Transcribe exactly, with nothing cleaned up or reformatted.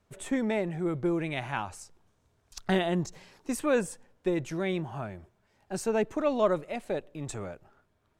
Two men who were building a house, and this was their dream home, and so they put a lot of effort into it.